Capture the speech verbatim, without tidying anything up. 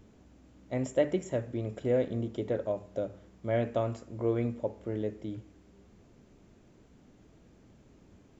and statistics have been clear indicator of the marathon's growing popularity